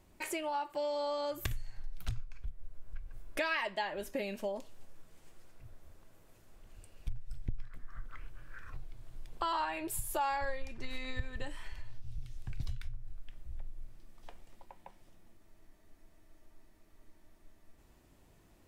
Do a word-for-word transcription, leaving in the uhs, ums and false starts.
Waxing waffles. God, that was painful. I'm sorry, dude.